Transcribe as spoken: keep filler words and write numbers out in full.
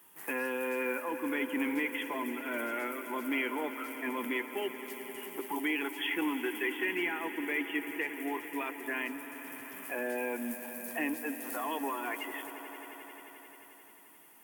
Uh, ook een beetje een mix van uh, wat meer rock en wat meer pop. We proberen de verschillende decennia ook een beetje vertegenwoordigd te laten zijn. Uh, en het allerbelangrijkste is